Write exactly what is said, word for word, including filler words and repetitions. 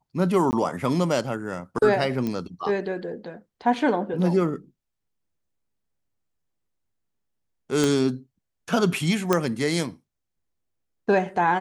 那就是卵生的呗，它是不是胎生的，对吧？对对对对，它是冷血动物。那就是呃，它的皮是不是很坚硬？对，答案。